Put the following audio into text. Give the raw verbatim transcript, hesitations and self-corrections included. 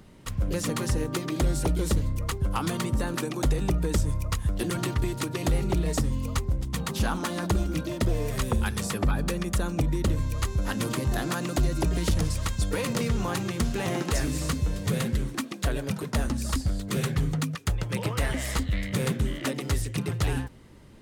Yes, I say, baby, yes, I say. How many times they go tell the person? They know they pay to they learn the lesson. Shama ya go me the bed, and it's a vibe anytime we did it. I no get time, I no get the patience. Spread the money, plenty. Dance, bedu, tell them I could dance, bedu, make it dance, bedu, let the music in the play.